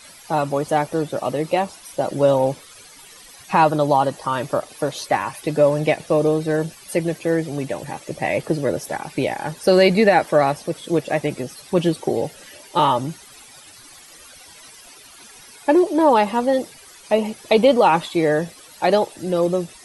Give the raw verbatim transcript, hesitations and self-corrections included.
uh, voice actors or other guests that will have an allotted time for, for staff to go and get photos or signatures, and we don't have to pay because we're the staff. Yeah. So they do that for us, which, which I think is, which is cool. Um, I don't know. I haven't, I, I did last year. I don't know the